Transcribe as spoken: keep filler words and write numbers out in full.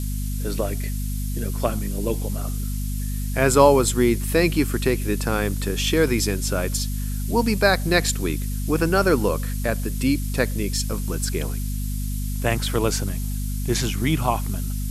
is like, you know, climbing a local mountain. As always, Reed, thank you for taking the time to share these insights. We'll be back next week with another look at the deep techniques of blitzscaling. Thanks for listening. This is Reed Hoffman